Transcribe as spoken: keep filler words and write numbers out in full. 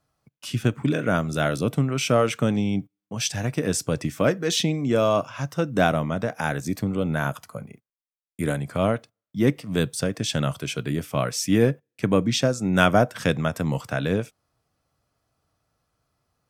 کیف پول رمزارزاتون رو شارژ کنید، مشترک اسپاتیفای بشین یا حتی درآمد ارزیتون رو نقد کنید. ایرانی کارت یک وبسایت شناخته شده فارسیه که با بیش از نود خدمت مختلف